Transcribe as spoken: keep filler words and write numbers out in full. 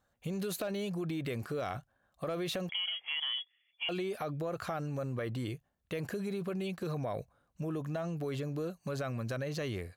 हिंदुस्तानी गुदि देंखोआ रविशंकर, अली आकबर खान मोन बायदि देंखोगिरिफोरनि गोहोमाव मुलुगनां बयजोंबो मोजां मोनजानाय जायो।